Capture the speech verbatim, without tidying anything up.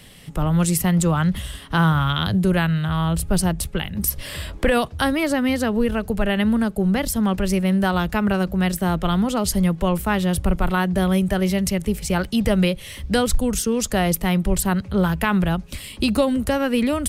Palamós i Sant Joan eh, durant els passats plens. Però, a més a més, avui recuperarem una conversa amb el president de la Cambra de Comerç de Palamós, el senyor Pol Fages, per parlar de la intel·ligència artificial i també dels cursos que està impulsant la Cambra. I com cada dilluns